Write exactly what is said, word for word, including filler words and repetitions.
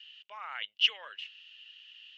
By George.